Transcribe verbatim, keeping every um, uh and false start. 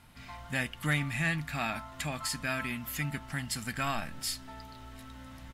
that Graham Hancock talks about in Fingerprints of the Gods.